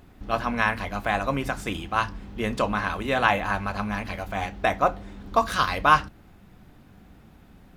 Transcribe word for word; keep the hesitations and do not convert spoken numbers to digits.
เราทำงานขายกาแฟเราก็มีศักดิ์ศรีป่ะเรียนจบมหาวิทยาลัยอ่ะมาทำงานขายกาแฟแต่ก็ก็ขายป่ะ